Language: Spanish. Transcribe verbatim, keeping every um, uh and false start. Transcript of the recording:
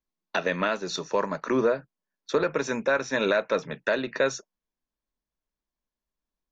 Además de su forma cruda, suele presentarse en latas metálicas